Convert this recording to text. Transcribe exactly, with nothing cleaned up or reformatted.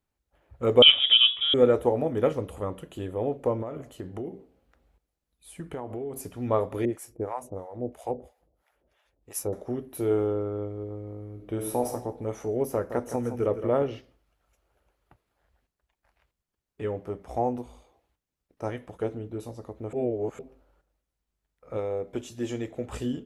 Euh, bah, aléatoirement, mais là, je viens de trouver un truc qui est vraiment pas mal, qui est beau, super beau, c'est tout marbré, et cetera. C'est vraiment propre. Et ça coûte euh, deux cent cinquante-neuf euros, c'est à quatre cents mètres de la plage. Et on peut prendre, tarif pour quatre mille deux cent cinquante-neuf euros, euh, petit déjeuner compris,